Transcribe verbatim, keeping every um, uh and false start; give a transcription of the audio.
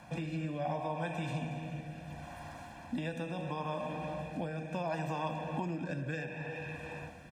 وعظمته ليتدبر ويتعظ أولو الألباب.